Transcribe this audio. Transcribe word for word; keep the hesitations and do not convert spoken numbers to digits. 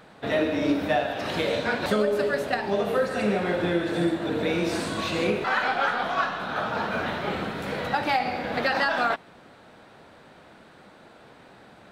Identity theft kit. So what's the first step? Well, the first thing that we're going to do is do the base shape. Okay, I got that part.